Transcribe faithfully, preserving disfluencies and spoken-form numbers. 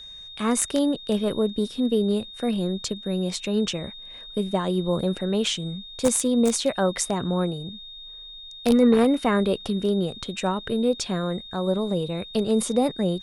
asking if it would be convenient for him to bring a stranger with valuable information to see Mister Oakes that morning. And the man found it convenient to drop into town a little later and incidentally